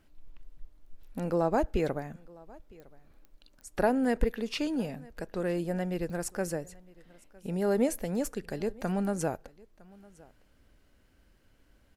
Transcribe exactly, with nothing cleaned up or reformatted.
Глава первая. Странное приключение, которое я намерен рассказать, имело место несколько лет тому назад.